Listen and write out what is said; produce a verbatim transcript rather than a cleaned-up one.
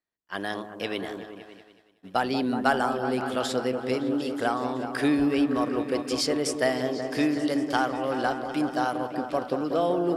Anan Evenin. Balim balan les cloches de Pemiclan, Q e morlo petit Celestin, Q l'entarro, la pintarro, Q porto l'udolo,